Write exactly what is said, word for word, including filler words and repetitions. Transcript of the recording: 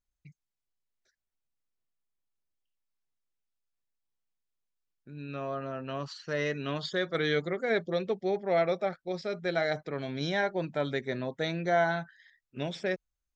No, no, no sé, no sé, pero yo creo que de pronto puedo probar otras cosas de la gastronomía con tal de que no tenga, no sé.